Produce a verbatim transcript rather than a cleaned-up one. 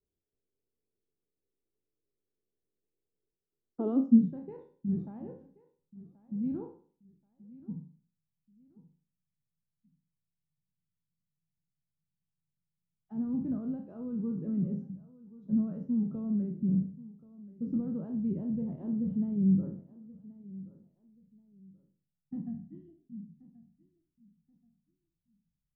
خلاص مش فاكر، مش عارف. زيرو. انا ممكن اقول لك اول جزء من اسمه، عشان هو اسمه مكون من اتنين. بص برضو قلبي قلبي قلبي حنين برضو.